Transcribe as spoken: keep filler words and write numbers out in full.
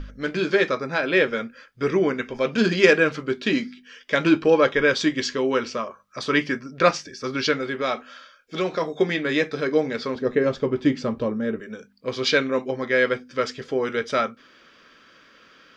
Men du vet att den här eleven, beroende på vad du ger den för betyg, kan du påverka deras psykiska ohälsa. Alltså riktigt drastiskt. Alltså du känner typ där. För de kanske kommer in med jättehög ångest. Så de ska, okej okay, jag ska ha betygssamtal med Edvin nu. Och så känner de, oh my god, jag vet inte vad jag ska få. Du vet så här.